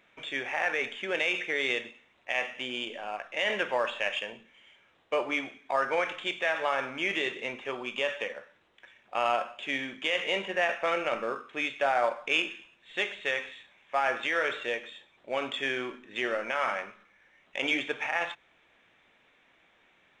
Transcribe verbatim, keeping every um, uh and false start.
to have a Q and A period at the uh, end of our session, but we are going to keep that line muted until we get there. Uh, to get into that phone number, please dial eight six six, five zero six, one two zero nine and use the pass